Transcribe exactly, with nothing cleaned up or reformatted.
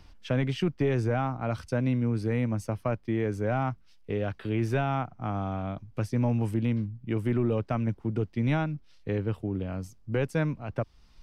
שהנגישות תהיה זהה, הלחצנים יהיו זהים, השפה תהיה זהה, הקריזה, הפסים המובילים יובילו לאותם נקודות עניין וכו'. אז בעצם אתה